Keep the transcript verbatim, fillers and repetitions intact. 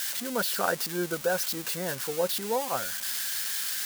You must try to do the best you can for what you are.